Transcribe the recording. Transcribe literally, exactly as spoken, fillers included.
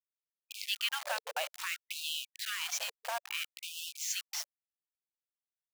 If you cannot come by five P M so I say come at three six